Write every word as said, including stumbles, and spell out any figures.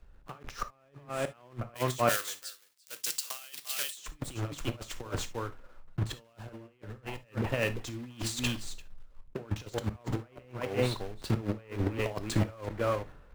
I tried my own experiments, but the tide kept sweeping us westward until I had laid her head due east, or just about right angles to the way we ought to go.